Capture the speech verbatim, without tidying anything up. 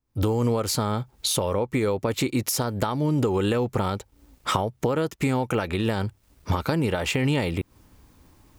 दोन वर्सां सोरो पियेवपाची इत्सा दामून दवरले उपरांत हांव परत पियेवंक लागिल्ल्यान म्हाका निराशेणी आयली.